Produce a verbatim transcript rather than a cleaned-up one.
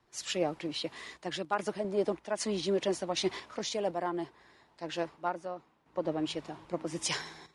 sprzyja oczywiście. Także bardzo chętnie tą trasą jeździmy często właśnie Chrościele, Barany. Także bardzo podoba mi się ta propozycja.